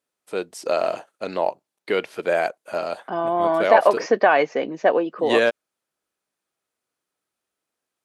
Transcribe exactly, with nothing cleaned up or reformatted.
methods uh, are not good for that. Uh, oh, is that often... oxidizing? Is that what you call it? Yeah.